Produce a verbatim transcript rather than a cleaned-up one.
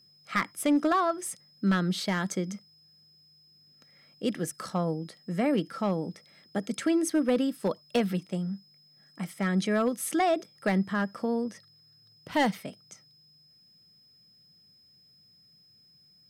"Hats and gloves!" Mum shouted. It was cold, very cold, but the twins were ready for everything. "I found your old sled," Grandpa called. "Perfect."